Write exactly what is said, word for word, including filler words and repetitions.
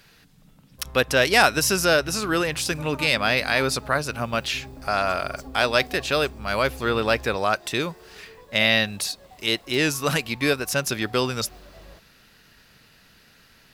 But uh, yeah, this is a this is a really interesting little game. I, I was surprised at how much uh, I liked it. Shelly, my wife, really liked it a lot too. And it is like you do have that sense of you're building this